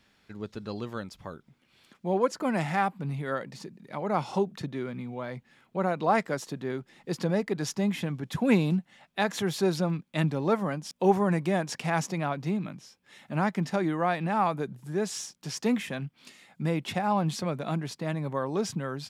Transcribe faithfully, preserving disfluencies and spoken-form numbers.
with the deliverance part. Well, what's going to happen here, what I hope to do anyway, what I'd like us to do is to make a distinction between exorcism and deliverance over and against casting out demons. And I can tell you right now that this distinction may challenge some of the understanding of our listeners